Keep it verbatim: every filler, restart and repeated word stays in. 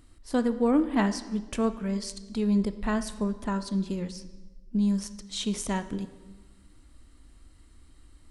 So the world has retrogressed during the past four thousand years, mused she sadly.